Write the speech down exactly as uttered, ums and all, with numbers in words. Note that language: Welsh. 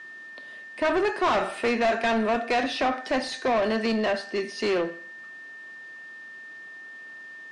Cafodd y corff ei ddarganfod ger siop Tesco yn y ddinas dydd Sul.